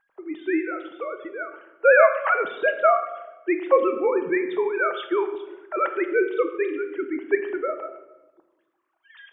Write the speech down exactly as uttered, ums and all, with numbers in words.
We see in our society now, they are kind of set up because of what is being taught in our schools, and I think there's some things that could be fixed about that.